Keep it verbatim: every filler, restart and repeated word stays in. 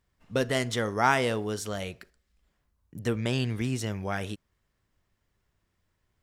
But then Jiraiya was like the main reason why he